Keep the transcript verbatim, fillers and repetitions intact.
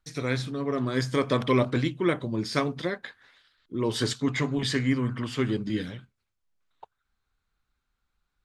Es una obra maestra, tanto la película como el soundtrack, los escucho muy seguido, incluso hoy en día, ¿eh?